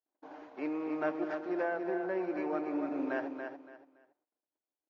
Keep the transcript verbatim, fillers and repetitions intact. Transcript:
إن في اختلاف الليل والنهار